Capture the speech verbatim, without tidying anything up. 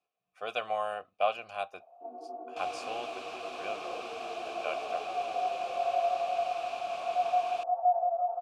Furthermore, Belgium had, the, had sold the railroad to the Dutch government.